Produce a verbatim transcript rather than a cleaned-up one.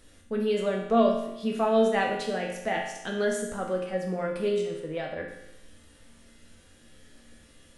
When he has learned both, he follows that which he likes best, unless the public has more occasion for the other.